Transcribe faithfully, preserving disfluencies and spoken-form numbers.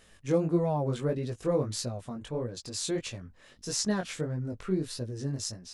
Joan Gurand was ready to throw himself on Torres to search him, to snatch from him the proofs of his innocence.